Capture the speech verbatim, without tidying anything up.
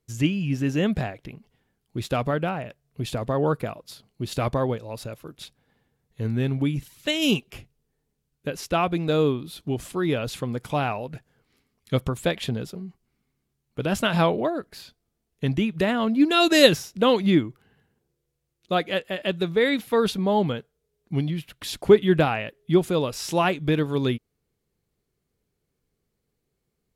Z's is impacting. We stop our diet. We stop our workouts. We stop our weight loss efforts. And then we think that stopping those will free us from the cloud of perfectionism. But that's not how it works. And deep down, you know this, don't you? Like at, at the very first moment when you quit your diet, you'll feel a slight bit of relief.